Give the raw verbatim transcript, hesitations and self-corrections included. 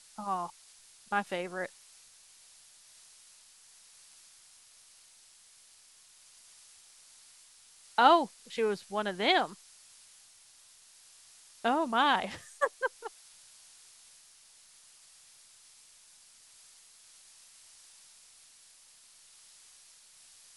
Oh, my favorite. Oh, she was one of them. Oh my.